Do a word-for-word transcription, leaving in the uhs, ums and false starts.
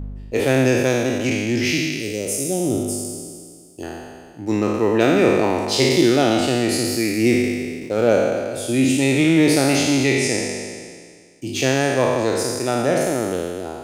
Efendi efendi gibi yürüyüş edersiniz, anlarız. Yani bunda problem yok ama çekil lan içemiyorsun suyu deyip öyle suyu içmeyi bilmiyorsan içmeyeceksin. İçene bakacaksın falan dersen öyle.